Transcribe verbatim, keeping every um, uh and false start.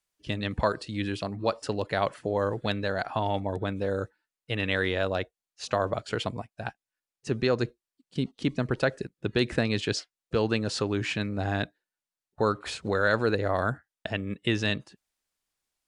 can impart to users on what to look out for when they're at home or when they're in an area like Starbucks or something like that, to be able to keep keep them protected. The big thing is just building a solution that works wherever they are and isn't